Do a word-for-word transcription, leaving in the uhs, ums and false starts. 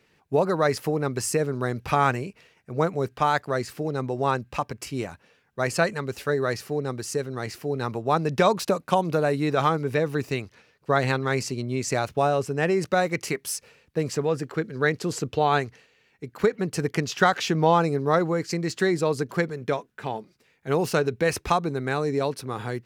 Wagga race four, number seven, Rampani, and Wentworth Park race four, number one, Puppeteer. Race eight, number three, race four, number seven, race four, number one. The dogs dot com dot a u, the home of everything greyhound racing in New South Wales, and that is Bag of Tips. Thanks to Oz Equipment Rental, supplying equipment to the construction, mining and roadworks industries, oz equipment dot com. And also the best pub in the Mallee, the Ultima Hotel.